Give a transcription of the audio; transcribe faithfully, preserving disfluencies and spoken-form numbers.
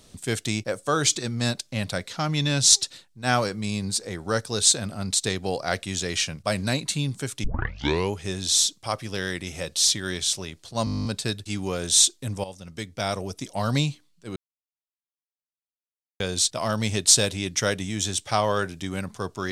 fifty. At first, it meant anti-communist. Now it means a reckless and unstable accusation. By nineteen fifty, his popularity had seriously plummeted. He was involved in a big battle with the army. Because the army had said he had tried to use his power to do inappropriate